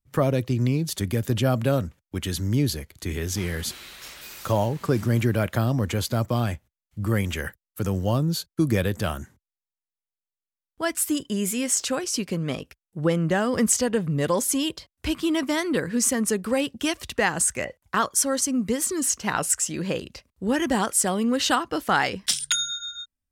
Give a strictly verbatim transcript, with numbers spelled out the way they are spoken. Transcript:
Product he needs to get the job done, which is music to his ears. Call, click Grainger dot com, or just stop by. Grainger, for the ones who get it done. What's the easiest choice you can make? Window instead of middle seat? Picking a vendor who sends a great gift basket? Outsourcing business tasks you hate? What about selling with Shopify?